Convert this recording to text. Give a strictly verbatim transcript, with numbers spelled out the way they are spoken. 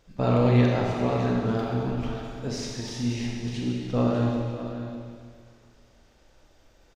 برای افراد معمول اسپیسی وجود دارد.